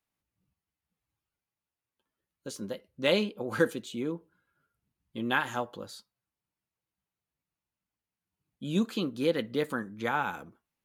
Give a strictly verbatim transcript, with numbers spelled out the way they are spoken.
Listen, they, they, or if it's you, you're not helpless. You can get a different job